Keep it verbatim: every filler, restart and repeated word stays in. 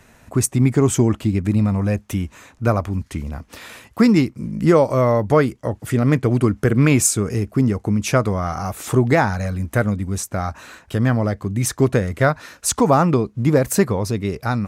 questi microsolchi che venivano letti dalla puntina. Quindi io uh, poi ho finalmente avuto il permesso e quindi ho cominciato a, a frugare all'interno di questa, chiamiamola ecco, discoteca, scovando diverse cose che hanno